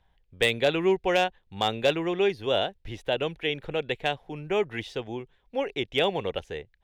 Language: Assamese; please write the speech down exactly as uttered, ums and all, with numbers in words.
বেংগালুৰুৰ পৰা মাংগালুৰুলৈ যোৱা ভিষ্টাড'ম ট্ৰেইনখনত দেখা সুন্দৰ দৃশ্যবোৰ মোৰ এতিয়াও মনত আছে।